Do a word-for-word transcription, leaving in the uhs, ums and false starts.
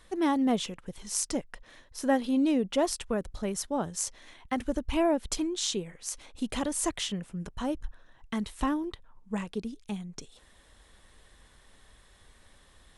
The man measured with his stick, so that he knew just where the place was, and with a pair of tin shears he cut a section from the pipe and found Raggedy Andy.